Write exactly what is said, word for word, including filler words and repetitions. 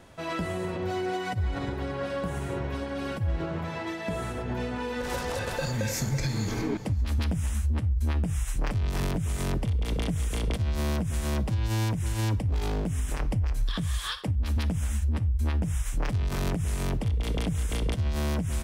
你分配